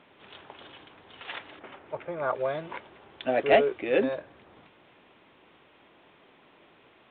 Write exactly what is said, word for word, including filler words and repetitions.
I think that went. Okay, good. good. Yeah.